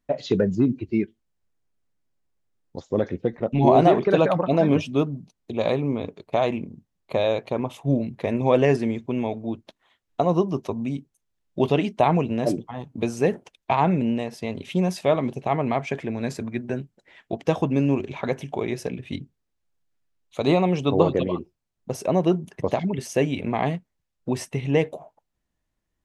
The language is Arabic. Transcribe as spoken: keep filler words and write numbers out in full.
محرقش بنزين كتير. وصل لك الفكره؟ ما هو انا وغير قلت كده في لك امراض انا تانيه. مش ضد العلم كعلم، ك... كمفهوم، كأن هو لازم يكون موجود. انا ضد التطبيق وطريقة تعامل الناس حلو. معاه، بالذات عام الناس. يعني في ناس فعلا بتتعامل معاه بشكل مناسب جدا وبتاخد منه الحاجات الكويسة اللي فيه، فدي انا مش ضدها هو طبعا. جميل. بس انا ضد بص، التعامل السيء معاه واستهلاكه.